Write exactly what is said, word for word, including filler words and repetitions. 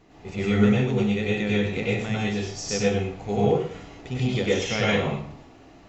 If you remember when you go to the F major seven chord, pinky goes straight on.